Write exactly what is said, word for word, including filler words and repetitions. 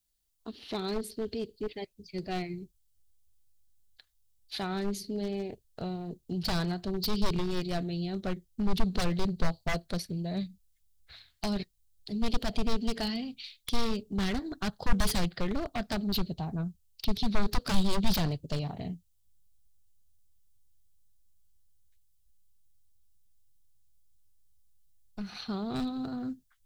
अब फ्रांस में भी इतनी सारी जगह है। फ्रांस में अ, जाना तो मुझे हिली एरिया में ही है, बट मुझे बर्लिन बहुत पसंद है। और मेरे पतिदेव ने कहा है कि मैडम आप खुद डिसाइड कर लो और तब मुझे बताना, क्योंकि वो तो कहीं भी जाने को तैयार है। हाँ,